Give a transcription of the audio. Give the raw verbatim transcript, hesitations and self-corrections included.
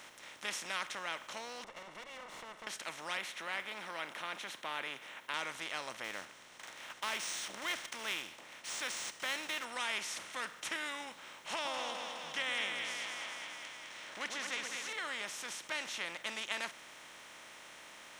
This knocked her out cold, and video surfaced of Rice dragging her unconscious body out of the elevator. I swiftly suspended Rice for two whole games, which is a serious suspension in the N F L.